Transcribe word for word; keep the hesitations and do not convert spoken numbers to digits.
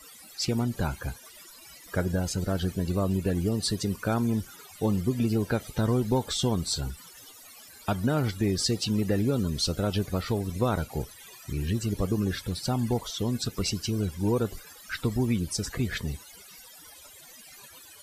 Сьямантака. Когда Савраджит надевал медальон с этим камнем, он выглядел как второй бог солнца. Однажды с этим медальоном Сатраджит вошел в Двараку, и жители подумали, что сам бог солнца посетил их город, чтобы увидеться с Кришной.